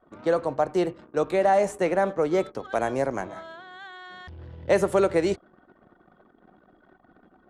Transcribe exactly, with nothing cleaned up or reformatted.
y quiero compartir lo que era este gran proyecto para mi hermana. Eso fue lo que dijo.